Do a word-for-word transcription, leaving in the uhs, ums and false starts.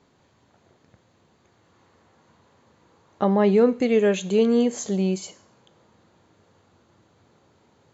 о моем перерождении в слизь